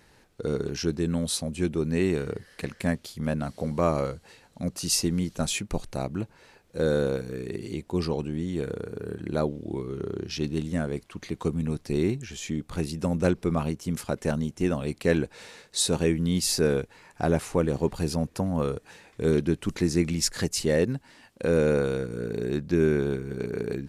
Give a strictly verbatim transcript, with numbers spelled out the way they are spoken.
Euh, je dénonce en Dieudonné euh, quelqu'un qui mène un combat euh, antisémite insupportable euh, et qu'aujourd'hui, euh, là où euh, j'ai des liens avec toutes les communautés, je suis président d'Alpes-Maritimes Fraternité dans lesquelles se réunissent euh, à la fois les représentants euh, euh, de toutes les églises chrétiennes, Euh, de,